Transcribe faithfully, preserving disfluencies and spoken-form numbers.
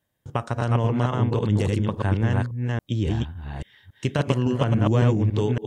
kesepakatan norma untuk menjadi pegangan. Nah, iya, kita perlu panduan untuk